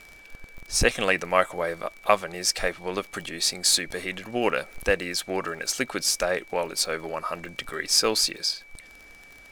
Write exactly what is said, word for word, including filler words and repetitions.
Secondly, the microwave oven is capable of producing superheated water, that is, water in its liquid state while it's over one hundred degrees Celsius.